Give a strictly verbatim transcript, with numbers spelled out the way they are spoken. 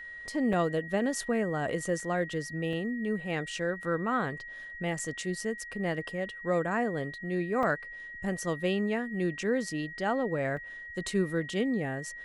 To know that Venezuela is as large as Maine, New Hampshire, Vermont, Massachusetts, Connecticut, Rhode Island, New York, Pennsylvania, New Jersey, Delaware, the two Virginias,